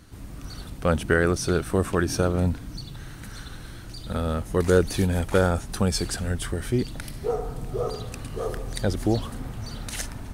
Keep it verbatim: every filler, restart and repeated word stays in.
Bunchberry listed at four forty-seven. Uh, four bed, two and a half bath, twenty-six hundred square feet. Has a pool.